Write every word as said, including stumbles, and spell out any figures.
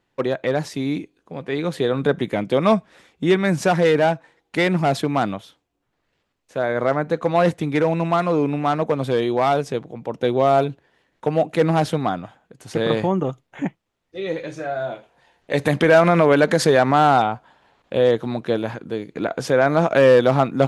era si, como te digo, si era un replicante o no. Y el mensaje era, ¿qué nos hace humanos? O sea, realmente cómo distinguir a un humano de un humano cuando se ve igual, se comporta igual, cómo, qué nos hace humanos. Qué Entonces, profundo. sí, o sea, está inspirada en una novela que se llama, eh, como que las- de- la- serán los, eh, los, an- los